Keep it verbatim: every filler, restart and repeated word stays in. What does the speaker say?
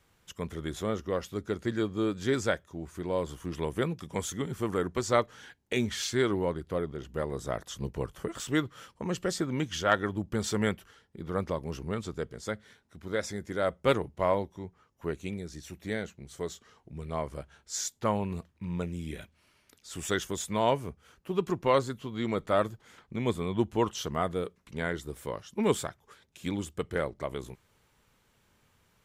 As contradições, gosto da cartilha de Ježek, o filósofo esloveno que conseguiu em fevereiro passado encher o Auditório das Belas Artes no Porto. Foi recebido como uma espécie de Mick Jagger do pensamento e durante alguns momentos até pensei que pudessem atirar para o palco cuequinhas e sutiãs, como se fosse uma nova Stone Mania. Se o seis fosse nove, tudo a propósito de uma tarde numa zona do Porto chamada Pinhais da Foz. No meu saco, quilos de papel, talvez um